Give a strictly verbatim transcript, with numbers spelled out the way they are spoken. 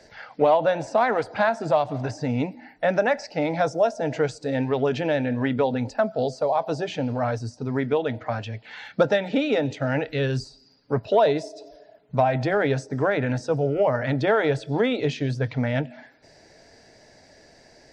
Well, then Cyrus passes off of the scene, and the next king has less interest in religion and in rebuilding temples, so opposition arises to the rebuilding project. But then he, in turn, is replaced by Darius the Great in a civil war, and Darius reissues the command